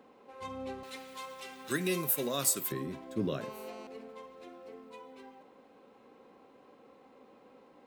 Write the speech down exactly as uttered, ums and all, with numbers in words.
Bringing philosophy to life.